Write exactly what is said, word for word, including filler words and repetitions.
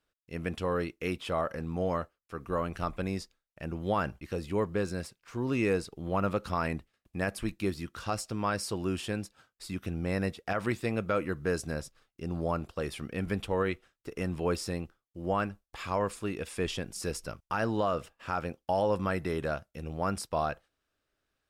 inventory, H R, and more for growing companies. And one, because your business truly is one of a kind, NetSuite gives you customized solutions so you can manage everything about your business in one place, from inventory to invoicing, one powerfully efficient system. I love having all of my data in one spot.